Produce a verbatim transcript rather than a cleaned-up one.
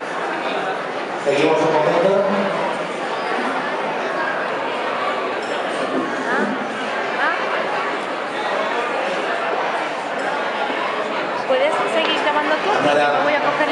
Seguimos un momento. ¿Puedes seguir grabando tú? Voy a coger